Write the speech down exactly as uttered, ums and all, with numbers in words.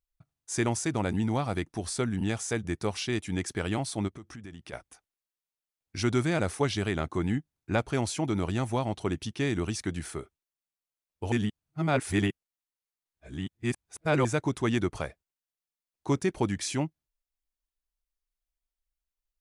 S'élancer dans la nuit noire avec pour seule lumière celle des torchers est une expérience on ne peut plus délicate. Je devais à la fois gérer l'inconnu, l'appréhension de ne rien voir entre les piquets et le risque du feu. Aurélie, Amalfélé, Ali et Stal les a côtoyés de près. Côté production,